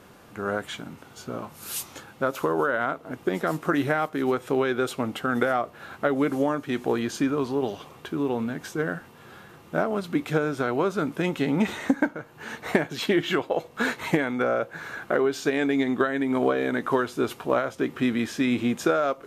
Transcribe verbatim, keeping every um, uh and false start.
direction. So that's where we're at. I think I'm pretty happy with the way this one turned out. I would warn people, you see those little two little nicks there? That was because I wasn't thinking as usual, and uh, I was sanding and grinding away, and of course this plastic P V C heats up